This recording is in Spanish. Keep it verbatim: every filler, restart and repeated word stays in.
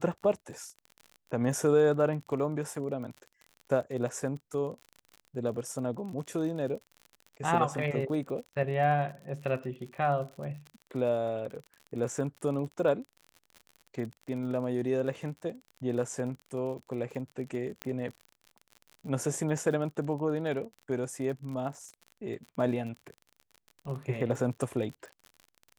otras partes. También se debe dar en Colombia seguramente. Está el acento de la persona con mucho dinero, que es el Ah, ok. acento cuico. Sería estratificado, pues. Claro, el acento neutral, que tiene la mayoría de la gente, y el acento con la gente que tiene, no sé si necesariamente poco dinero, pero sí es más eh, maleante, Ok. que es el acento flight.